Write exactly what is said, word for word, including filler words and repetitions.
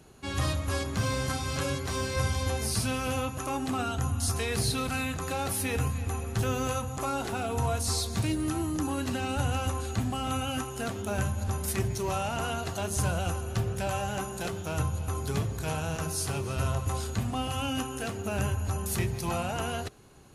Sepemaste surga fir tepahawas bin mula matapat fitwa azab tatapat doka sabab matapat fitwa